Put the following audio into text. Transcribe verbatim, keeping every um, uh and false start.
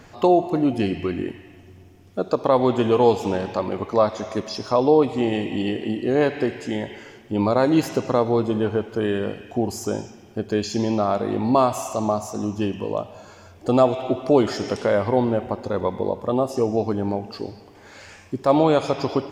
Толпы людей были. Это проводили разные там и выкладчики психологии, и, и этики, и моралисты проводили эти курсы, эти семинары, и масса-масса людей была. Это нават у Польши такая огромная потреба была. Про нас я ўвогуле молчу. И тому я хочу хоть